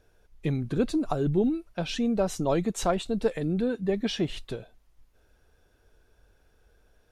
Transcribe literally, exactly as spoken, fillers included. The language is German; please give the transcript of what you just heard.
Im dritten Album erschien das neu gezeichnete Ende der Geschichte.